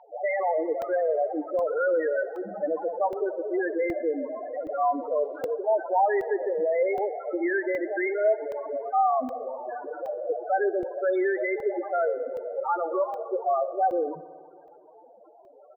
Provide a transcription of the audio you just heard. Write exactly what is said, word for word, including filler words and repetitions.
panel in the tray, like we showed earlier, and it's a subsurface irrigation. Um, so it's the most water efficient way to irrigate a tree root. Um, it's better than spray irrigation because on a root, uh, level,